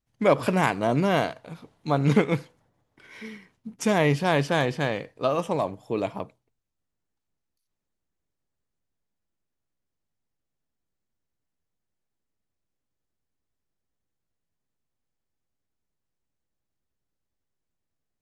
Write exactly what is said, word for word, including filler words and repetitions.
แบบขนาดนั้นน่ะมันใช่ใช่ใช่ใช่แล้วสำหรับคุณล่ะครับ